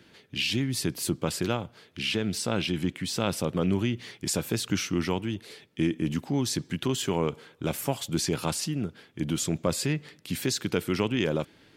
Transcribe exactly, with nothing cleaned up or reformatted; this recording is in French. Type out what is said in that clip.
J'ai eu cette, ce passé-là, j'aime ça, j'ai vécu ça, ça m'a nourri et ça fait ce que je suis aujourd'hui. Et, et du coup, c'est plutôt sur la force de ses racines et de son passé qui fait ce que tu as fait aujourd'hui. Et à la